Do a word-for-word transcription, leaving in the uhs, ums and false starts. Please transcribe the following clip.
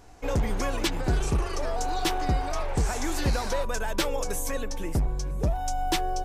No be willing. I usually don't bet, but I don't want the ceiling, please.